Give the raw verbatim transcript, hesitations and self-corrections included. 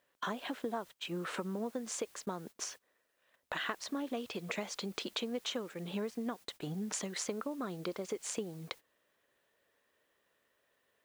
I have loved you for more than six months. Perhaps my late interest in teaching the children here has not been so single-minded as it seemed.